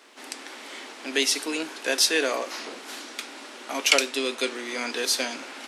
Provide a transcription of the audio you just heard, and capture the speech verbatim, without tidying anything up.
And basically, that's it. I'll, I'll try to do a good review on this, and